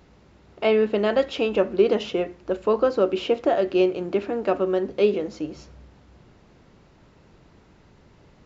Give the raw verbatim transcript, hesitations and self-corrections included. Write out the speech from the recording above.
and with another change of leadership the focus will be shifted again in different government agencies